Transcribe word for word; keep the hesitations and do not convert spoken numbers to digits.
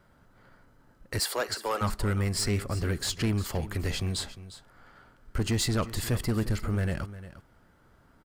is flexible enough to remain safe under extreme fault conditions, produces up to fifty litres per minute